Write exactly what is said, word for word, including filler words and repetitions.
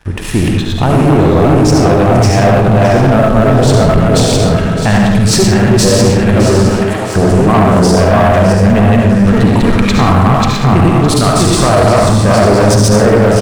Defeat. I realized that I had abandoned my customers, and considering this recovery for the models that I had made in a pretty quick time, it was not surprising that I was necessary